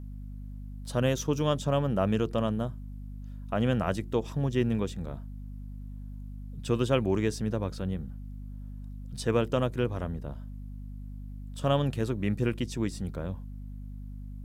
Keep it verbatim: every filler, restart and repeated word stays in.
자네의 소중한 처남은 남미로 떠났나? 아니면 아직도 황무지에 있는 것인가? 저도 잘 모르겠습니다, 박사님. 제발 떠났기를 바랍니다. 처남은 계속 민폐를 끼치고 있으니까요.